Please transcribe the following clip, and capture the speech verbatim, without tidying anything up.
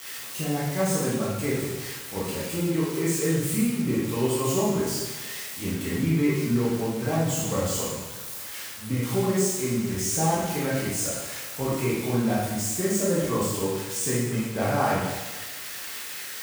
que a la casa del banquete, porque aquello es el fin de todos los hombres, y el que vive lo pondrá en su corazón. Mejor es el pesar que la risa, porque con la tristeza del rostro se enmendará.